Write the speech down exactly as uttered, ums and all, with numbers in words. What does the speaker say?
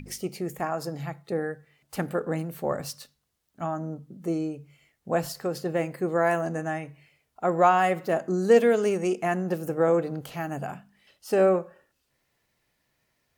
sixty-two thousand hectare temperate rainforest on the west coast of Vancouver Island. And I arrived at literally the end of the road in Canada. So